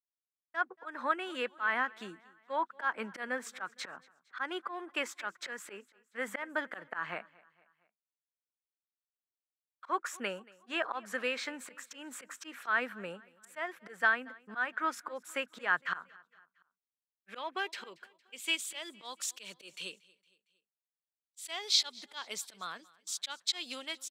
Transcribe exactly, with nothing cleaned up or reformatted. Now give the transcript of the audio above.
तब उन्होंने ये पाया कि कोक का इंटरनल स्ट्रक्चर हनीकॉम्ब के स्ट्रक्चर से रिजेंबल करता है। हुक्स ने ये ऑब्जर्वेशन सोलह सौ पैंसठ में सेल्फ डिजाइन्ड माइक्रोस्कोप से किया था। रॉबर्ट हुक इसे सेल बॉक्स कहते थे। सेल शब्द का इस्तेमाल स्ट्रक्चर यूनिट्स